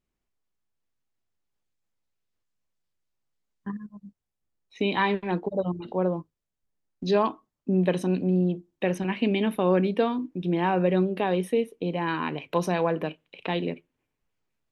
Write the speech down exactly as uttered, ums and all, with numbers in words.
Ah, sí, ay, me acuerdo, me acuerdo. Yo, mi, person- mi personaje menos favorito, y que me daba bronca a veces, era la esposa de Walter, Skyler.